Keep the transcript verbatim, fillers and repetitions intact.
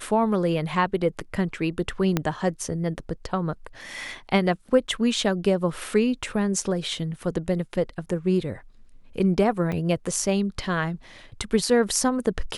formerly inhabited the country between the Hudson and the Potomac, and of which we shall give a free translation for the benefit of the reader, endeavoring at the same time to preserve some of the peculiarities